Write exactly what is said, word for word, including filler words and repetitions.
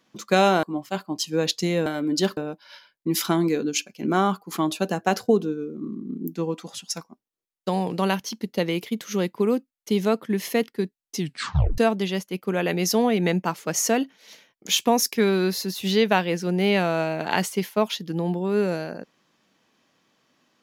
En tout cas, comment faire quand il veut acheter, euh, me dire euh, une fringue de je sais pas quelle marque, ou enfin, tu vois, t'as pas trop de, de retour sur ça, quoi. Dans, dans l'article que tu avais écrit, Toujours écolo, tu évoques le fait que tu es auteur des gestes écolos à la maison et même parfois seul. Je pense que ce sujet va résonner euh, assez fort chez de nombreux euh,